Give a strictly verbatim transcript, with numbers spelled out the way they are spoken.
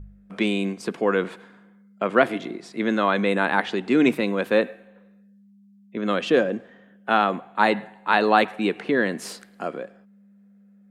being supportive of refugees, even though I may not actually do anything with it, even though I should. Um, I I like the appearance of it.